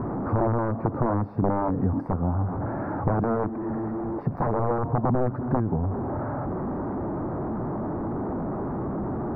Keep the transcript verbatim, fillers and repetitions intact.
코로나 교통안심의 역사가 오직 십자가와 복음을 붙들고